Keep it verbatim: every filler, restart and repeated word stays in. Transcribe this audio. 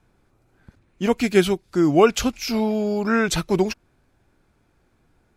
이렇게 계속 그 월 첫 주를 자꾸 농